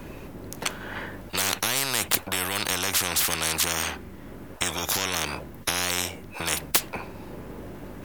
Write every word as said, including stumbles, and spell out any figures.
na I N E C dey run elections for Naija, you go call am I N E C.